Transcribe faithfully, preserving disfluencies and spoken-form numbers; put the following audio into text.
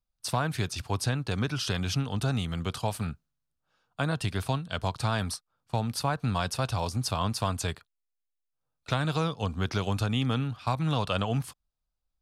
zweiundvierzig Prozent der mittelständischen Unternehmen betroffen. Ein Artikel von Epoch Times vom zweiten Mai zweitausendzweiundzwanzig. Kleinere und mittlere Unternehmen haben laut einer Umfrage